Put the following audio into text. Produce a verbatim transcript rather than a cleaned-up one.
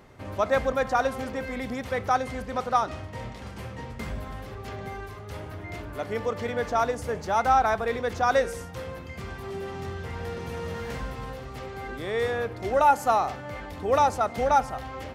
फतेहपुर में चालीस फीसदी, पीलीभीत में इकतालीस फीसदी मतदान। लखीमपुर खीरी में चालीस से ज्यादा, रायबरेली में चालीस। ये थोड़ा सा थोड़ा सा थोड़ा सा